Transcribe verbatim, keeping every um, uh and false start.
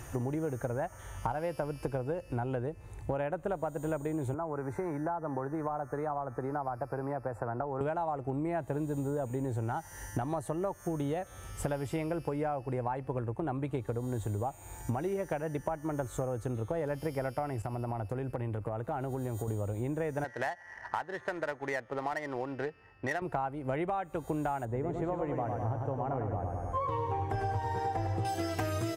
ஒரு முடிவு எடுக்கிறத அறவே தவிர்த்துக்கிறது நல்லது. ஒரு இடத்துல பார்த்துட்டு அப்படின்னு சொன்னால் ஒரு விஷயம் இல்லாத பொழுது இவாளை தெரியும் அவளை தெரியும் அவட்ட பெருமையாக பேச வேண்டாம். ஒருவேளை அவளுக்கு உண்மையாக தெரிஞ்சிருந்தது அப்படின்னு சொன்னால் நம்ம சொல்லக்கூடிய சில விஷயங்கள் பொய்யாகக்கூடிய வாய்ப்புகள் இருக்கும். நம்பிக்கை கெடும்னு சொல்லுவாள். மளிகை கடை, டிபார்ட்மெண்டல் ஸ்டோர் வச்சுருக்கோம், எலக்ட்ரிக் எலக்ட்ரானிக்ஸ் சம்பந்தமான தொழில் பண்ணிட்டு இருக்கவர்களுக்கு அனுகூல்யம் கூடி வரும். இன்றைய தினத்தில் அதிர்ஷ்டம் தரக்கூடிய அற்புதமான எண் ஒன்று, நிறம் காவி. வழிபாட்டுக்குண்டான தெய்வம் சிவ வழிபாடு, மகத்துவமான வழிபாடு.